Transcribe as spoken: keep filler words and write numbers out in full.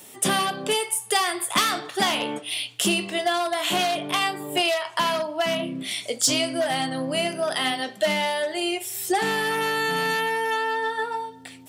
Top it, dance and play, keeping all the hate and fear away. A jiggle and a wiggle and a belly flop.